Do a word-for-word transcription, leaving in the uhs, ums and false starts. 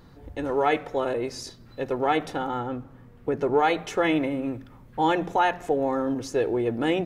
in the right place, at the right time, with the right training, on platforms that we have maintained